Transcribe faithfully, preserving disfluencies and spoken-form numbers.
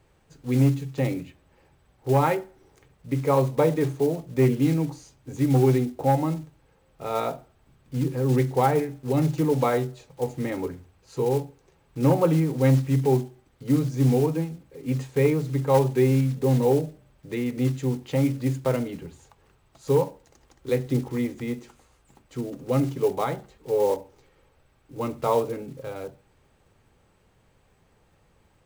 we need to change. Why? Because by default, the Linux zmoding command uh, requires one kilobyte of memory. So normally when people use zmoding, it fails because they don't know they need to change these parameters. So let's increase it to one kilobyte or one thousand uh,